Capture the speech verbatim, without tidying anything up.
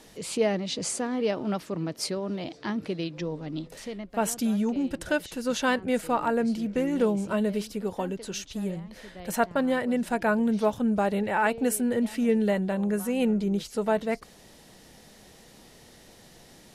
sia necessaria una formazione anche dei giovani. Was die Jugend betrifft, so scheint mir vor allem die Bildung eine wichtige Rolle zu spielen. Das hat man ja in den vergangenen Wochen bei den Ereignissen in vielen Ländern gesehen, die nicht so weit weg